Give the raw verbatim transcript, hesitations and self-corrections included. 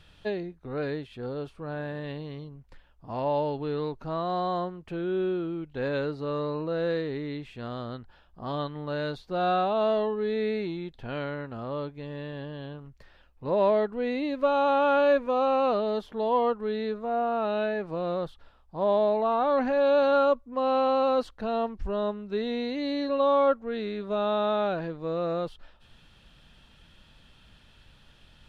A gracious rain, all will come to desolation, unless thou return again. Lord, revive us, Lord, revive us. All our help must come from thee, Lord, revive us.